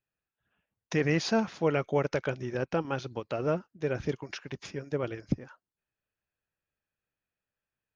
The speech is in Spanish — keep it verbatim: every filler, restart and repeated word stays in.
Teresa fue la cuarta candidata más votada de la circunscripción de Valencia.